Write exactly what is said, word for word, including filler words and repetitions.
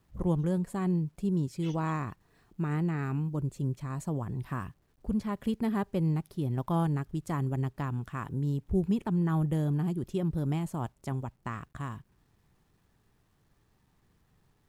รวมเรื่องสั้นที่มีชื่อว่าม้าน้ำบนชิงช้าสวรรค์ค่ะคุณชาคริตนะคะเป็นนักเขียนแล้วก็นักวิจารณ์วรรณกรรมค่ะมีภูมิลำเนาเดิมนะคะอยู่ที่อำเภอแม่สอดจังหวัดตากค่ะ